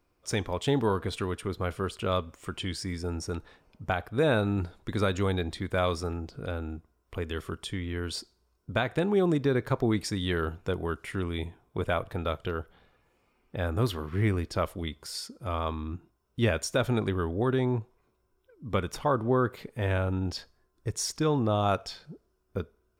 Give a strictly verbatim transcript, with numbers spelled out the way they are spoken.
Saint Paul Chamber Orchestra, which was my first job for two seasons. And back then, because I joined in two thousand and played there for two years, back then we only did a couple weeks a year that were truly without conductor. And those were really tough weeks. Um, yeah, it's definitely rewarding, but it's hard work, and it's still not a